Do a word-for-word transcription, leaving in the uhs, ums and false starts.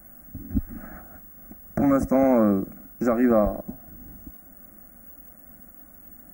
Pour l'instant, euh, j'arrive à